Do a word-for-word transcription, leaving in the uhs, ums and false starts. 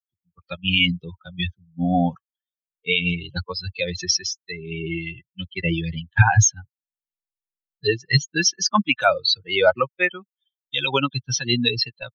sus comportamientos, cambios de humor, eh, las cosas que a veces este no quiere ayudar en casa. Es, es, es, es complicado sobrellevarlo, pero ya lo bueno que está saliendo de esa etapa